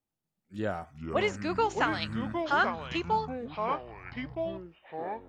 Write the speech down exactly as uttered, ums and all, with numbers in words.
Yeah. What is Google selling? Google huh? Selling? People? Huh? People? Huh?